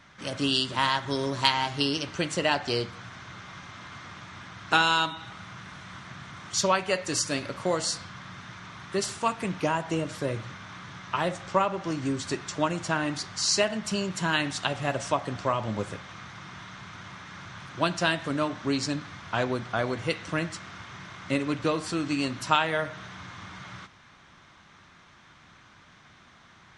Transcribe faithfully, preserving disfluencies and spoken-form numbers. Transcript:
It prints it out, dude. Um, so I get this thing. Of course, this fucking goddamn thing, I've probably used it twenty times. seventeen times I've had a fucking problem with it. One time, for no reason, I would I would hit print, and it would go through the entire